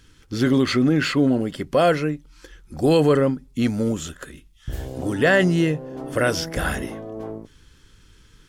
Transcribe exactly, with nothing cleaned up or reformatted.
заглушены шумом экипажей, говором и музыкой. Гулянье в разгаре.